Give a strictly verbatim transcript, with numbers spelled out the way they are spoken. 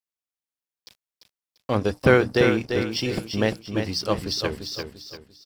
On the third day, the chief met with his officers.